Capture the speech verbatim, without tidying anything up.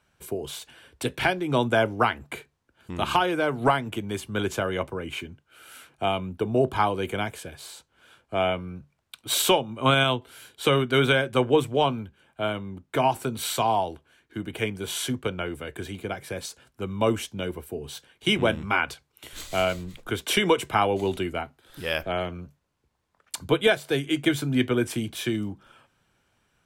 force, depending on their rank. Hmm. The higher their rank in this military operation, um, the more power they can access. Um, some, well, so there was a there was one um, Garthan Saal who became the supernova because he could access the most Nova Force. He hmm. went mad because um, too much power will do that. Yeah. Um, but yes, they it gives them the ability to